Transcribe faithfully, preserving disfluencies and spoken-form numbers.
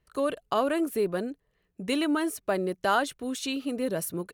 کوٚر اورنگزیبن دِلہِ منٛز پننہِ تاج پوٗشی ہٕنٛدِ رسمُک